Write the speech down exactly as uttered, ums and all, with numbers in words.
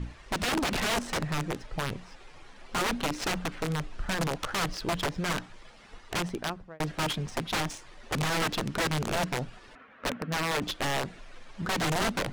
Again, the cowslip has its points. I like you suffer from the primal curse, which is not, as the Authorized Version suggests, the knowledge of good and evil, but the knowledge of good and evil.